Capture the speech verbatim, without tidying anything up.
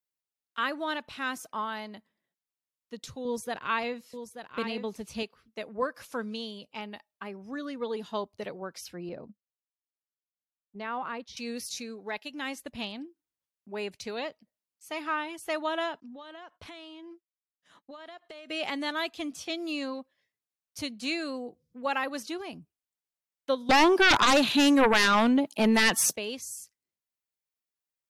I want to pass on the tools that I've tools that been I've, able to take that work for me. And I really, really hope that it works for you. Now I choose to recognize the pain, wave to it, say hi, say what up, what up, pain, what up, baby. And then I continue to do what I was doing. The longer I hang around in that space,